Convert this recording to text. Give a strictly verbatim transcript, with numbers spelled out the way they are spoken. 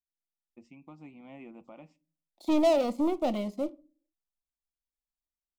De cinco a seis y medio, ¿te parece? Sí, la verdad sí me parece.